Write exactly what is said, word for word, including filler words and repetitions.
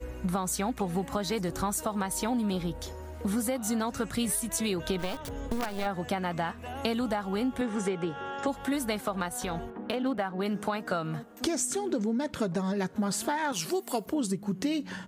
Subventions pour vos projets de transformation numérique. Vous êtes une entreprise située au Québec ou ailleurs au Canada? Hello Darwin peut vous aider. Pour plus d'informations, hello darwin point com. Question de vous mettre dans l'atmosphère, je vous propose d'écouter